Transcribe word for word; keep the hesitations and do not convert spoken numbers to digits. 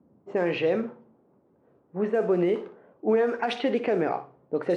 un j'aime, vous abonner ou même acheter des caméras. Donc